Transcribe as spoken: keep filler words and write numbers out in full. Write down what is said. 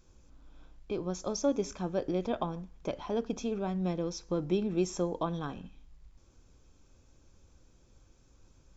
it was also discovered later on that Hello Kitty run medals were being resold online